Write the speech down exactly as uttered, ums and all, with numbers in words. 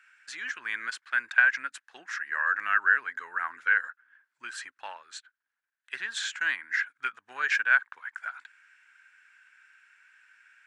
It's usually in Miss Plantagenet's poultry yard, and I rarely go round there." Lucy paused. "It is strange that the boy should act like that."